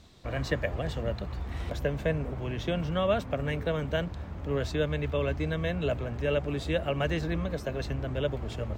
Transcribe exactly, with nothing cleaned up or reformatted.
Elegància peu, eh, sobretot. Estem fent oposicions noves per anar incrementant progressivament i paulatinament la plantilla de la policia al mateix ritme que està creixent també la població.